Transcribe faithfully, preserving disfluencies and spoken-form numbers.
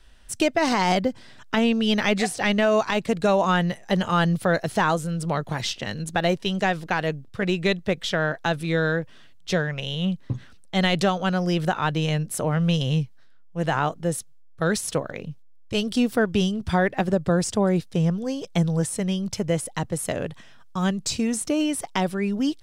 skip ahead. I mean, I just, I know I could go on and on for thousands more questions, but I think I've got a pretty good picture of your journey. And I don't want to leave the audience or me without this birth story. Thank you for being part of the Birth Story family and listening to this episode. On Tuesdays every week,